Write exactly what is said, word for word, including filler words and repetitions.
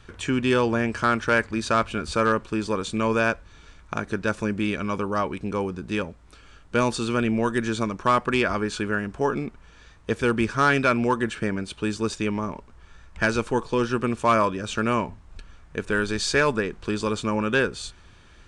two deal, land contract, lease option, et cetera, please let us know that. Uh, could definitely be another route we can go with the deal. Balances of any mortgages on the property, obviously very important. If they're behind on mortgage payments, please list the amount. Has a foreclosure been filed, yes or no? If there is a sale date, please let us know when it is.